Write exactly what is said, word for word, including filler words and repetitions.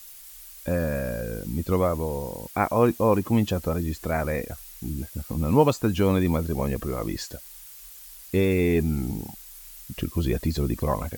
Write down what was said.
eh, mi trovavo ah, ho, ho ricominciato a registrare una nuova stagione di Matrimonio a prima vista, e cioè così a titolo di cronaca,